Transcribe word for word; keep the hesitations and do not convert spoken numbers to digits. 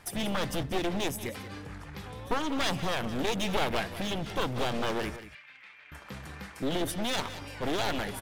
Фильма «Теперь вместе». Hold My Hand, Леди Гага, фильм «Топ Ган Мэверик». Lift Me Up, Риhanna,